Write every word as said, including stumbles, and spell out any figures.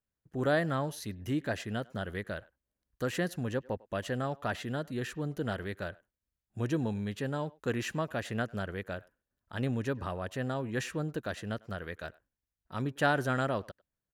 पुराय नांव सिद्धी काशिनाथ नार्वेकार. तशेंच म्हज्या पप्पाचें नांव काशिनाथ यशवंत नार्वेकार, म्हजे मम्मीचें नांव करिश्मा काशिनाथ नार्वेकार आनी म्हज्या भावाचें नांव यशवंत काशिनाथ नार्वेकार. आमी चार जाणां रावतात.